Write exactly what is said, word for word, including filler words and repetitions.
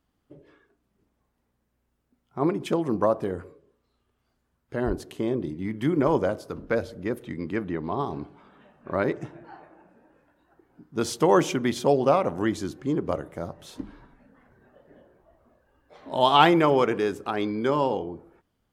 How many children brought their parents candy? You do know that's the best gift you can give to your mom, right? The stores should be sold out of Reese's peanut butter cups. Oh, I know what it is. I know